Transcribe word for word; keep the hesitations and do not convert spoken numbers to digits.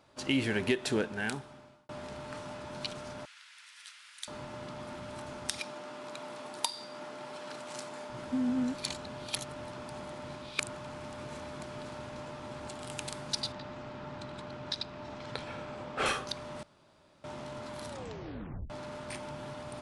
It's easier to get to it now.